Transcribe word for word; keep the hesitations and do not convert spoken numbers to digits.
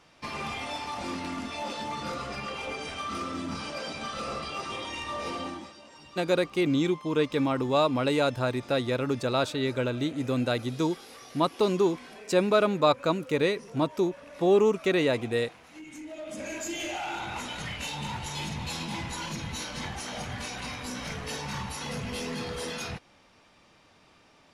ನಗರಕ್ಕೆ ನೀರು ಪೂರೈಕೆ ಮಾಡುವ ಮಳೆಯಾಧಾರಿತ ಎರಡು ಜಲಾಶಯಗಳಲ್ಲಿ ಇದೊಂದಾಗಿದ್ದು, ಮತ್ತೊಂದು ಚೆಂಬರಂಬಾಕ್ಕಂ ಕೆರೆ ಮತ್ತು ಪೋರೂರ್ ಕೆರೆಯಾಗಿದೆ.